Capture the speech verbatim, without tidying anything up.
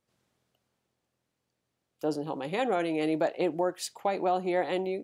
Doesn't help my handwriting any, but it works quite well here. And you